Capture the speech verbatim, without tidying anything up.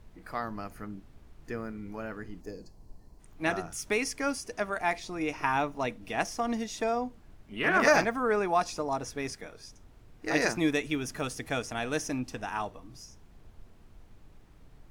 karma from doing whatever he did. Now, uh, did Space Ghost ever actually have, like, guests on his show? Yeah. I never, yeah. I never really watched a lot of Space Ghost. Yeah, I yeah. just knew that he was Coast to Coast, and I listened to the albums.